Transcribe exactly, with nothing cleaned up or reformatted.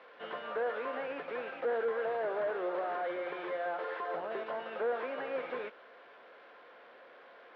வருவாயா